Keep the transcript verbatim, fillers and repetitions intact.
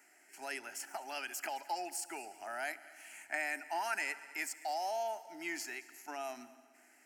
playlist. I love it. It's called Old School, all right? And on it is all music from